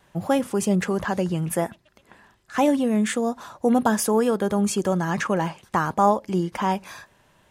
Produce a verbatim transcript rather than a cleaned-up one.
会浮现出他的影子。还有一人说，我们把所有的东西都拿出来，打包离开，